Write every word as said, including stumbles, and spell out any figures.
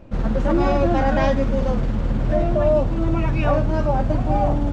Ando sa mga paradise dito. Ito, malaki oh. Ito po yung